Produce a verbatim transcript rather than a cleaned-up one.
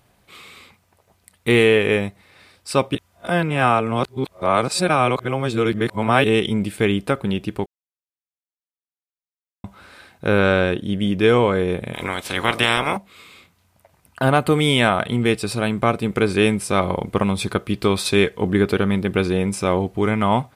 E sappiamo ne hanno a sarà lo che lo maggiore ormai è indifferita, quindi tipo eh, i video e noi ce li guardiamo. Anatomia invece sarà in parte in presenza, però non si è capito se obbligatoriamente in presenza oppure no.